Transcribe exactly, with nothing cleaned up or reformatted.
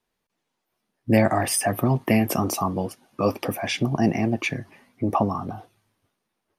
There are several dance ensembles, both professional and amateur, in Palana.